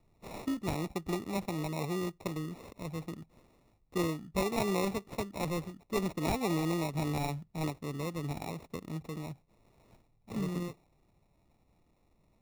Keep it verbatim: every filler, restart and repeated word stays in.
sygt mange problemer, som man overhovedet ikke kan løse. Altså sådan, det, på en eller anden måde, så, så altså, det er måske meget god mening, at han har, han har fået lavet den her afstemning, tænker jeg. Altså, mm.